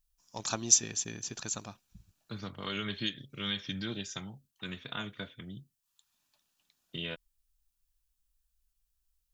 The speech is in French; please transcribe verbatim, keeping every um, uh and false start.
Entre amis, c'est c'est- c'est très sympa. Ah, sympa. Ouais, j'en ai fait, j'en ai fait deux récemment. J'en ai fait un avec la famille et